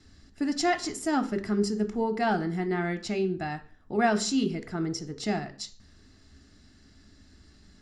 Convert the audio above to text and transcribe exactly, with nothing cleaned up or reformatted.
For the church itself had come to the poor girl in her narrow chamber, or else she had come into the church.